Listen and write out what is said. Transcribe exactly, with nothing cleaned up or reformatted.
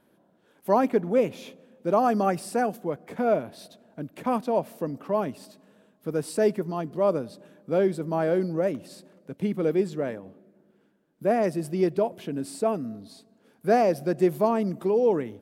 For I could wish that I myself were cursed and cut off from Christ for the sake of my brothers, those of my own race, the people of Israel. Theirs is the adoption as sons, theirs the divine glory,